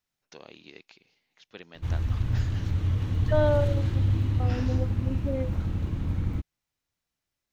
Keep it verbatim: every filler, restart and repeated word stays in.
Todo ahí de que experimentando. No, no, no, no, no.